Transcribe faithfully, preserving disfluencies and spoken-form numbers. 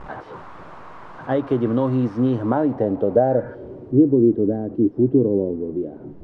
Aj keď mnohí z nich mali tento dar, neboli to nejakí futurológovia.